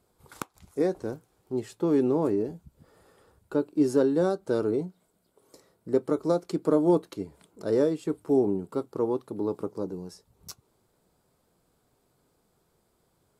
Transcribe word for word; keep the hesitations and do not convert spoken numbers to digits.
Это не что иное, как изоляторы для прокладки проводки. А я еще помню, как проводка была прокладывалась.